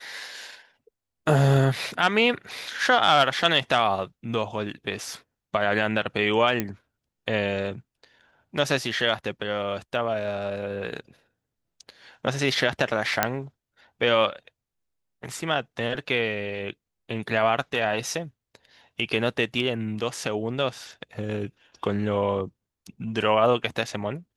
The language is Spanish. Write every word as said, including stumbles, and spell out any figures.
Ah, a mí, yo, a ver, yo necesitaba dos golpes para el under, pero igual, eh, no sé si llegaste, pero estaba, eh, no sé si llegaste a Rayang, pero encima tener que enclavarte a ese y que no te tiren dos segundos, eh, con lo drogado que está ese mon.